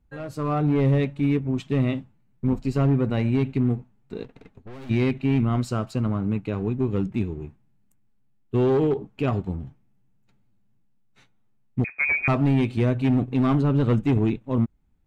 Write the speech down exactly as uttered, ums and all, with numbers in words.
पहला सवाल ये है कि ये पूछते हैं मुफ्ती साहब ही बताइए कि मुफ्त हुआ ये कि इमाम साहब से नमाज में क्या हुई, कोई गलती हो गई तो क्या हुक्म है। मुफ्ती साहब ने ये किया कि इमाम साहब से गलती हुई और